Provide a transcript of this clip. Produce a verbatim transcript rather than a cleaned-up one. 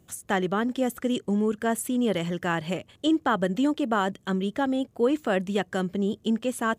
तालिबान के अस्करी उमूर का सीनियर एहलकार है। इन पाबंदियों के बाद अमेरिका में कोई फर्द या कंपनी इनके साथ